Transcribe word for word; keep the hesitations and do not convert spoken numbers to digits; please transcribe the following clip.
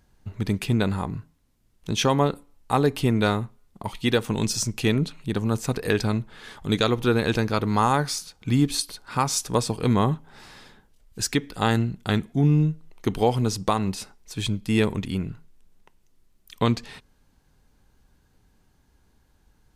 mit den Kindern haben. Denn schau mal, alle Kinder, auch jeder von uns ist ein Kind, jeder von uns hat Eltern und egal, ob du deine Eltern gerade magst, liebst, hasst, was auch immer, es gibt ein, ein ungebrochenes Band zwischen dir und ihnen. Und